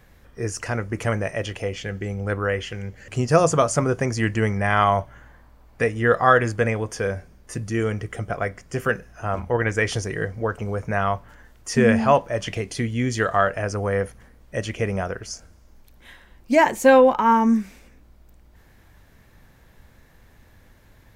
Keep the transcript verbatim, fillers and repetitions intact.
is kind of becoming that education and being liberation. Can you tell us about some of the things you're doing now that your art has been able to to do and to compel, like different um, organizations that you're working with now to mm-hmm. help educate, to use your art as a way of educating others? Yeah, so um,